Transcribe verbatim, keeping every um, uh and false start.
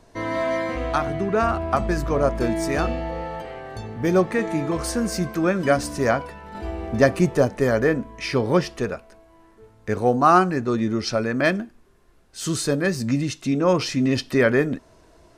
Ardura apez gorateltzean, Belokek igortzen zituen gazteak jakitatearen xogosterat. Erroman edo Jerusalemen, zuzenez Giristino sinestearen